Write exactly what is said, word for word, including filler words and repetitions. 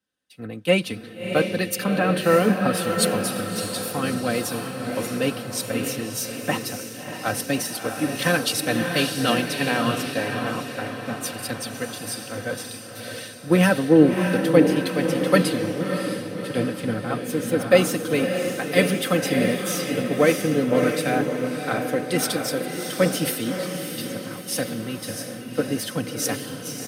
and engaging, but, but it's come down to our own personal responsibility to find ways of, of making spaces better, uh, spaces where people can actually spend eight, nine, ten hours a day without that, that sort of sense of richness and diversity. We have a rule, the twenty twenty twenty rule, which I don't know if you know about. So it says basically uh, every twenty minutes you look away from your monitor uh, for a distance of twenty feet, which is about seven meters, for at least twenty seconds.